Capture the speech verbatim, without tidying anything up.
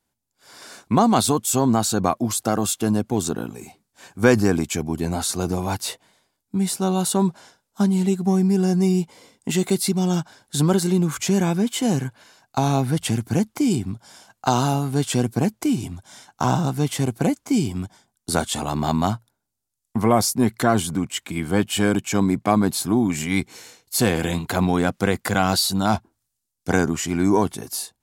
Mama s otcom na seba ustarostene pozreli. Vedeli, čo bude nasledovať. Myslela som, anielik môj milený, že keď si mala zmrzlinu včera večer a večer predtým a večer predtým a večer predtým, začala mama. Vlastne každúčky večer, čo mi pamäť slúži, cérenka moja prekrásna, prerušil ju otec.